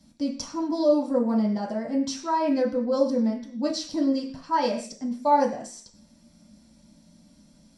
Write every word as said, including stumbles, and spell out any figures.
They tumble over one another and try in their bewilderment which can leap highest and farthest.